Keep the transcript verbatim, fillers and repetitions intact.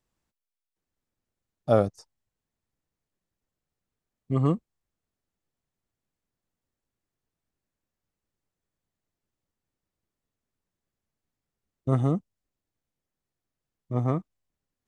Evet. Hı hı. Hı hı. Hı hı.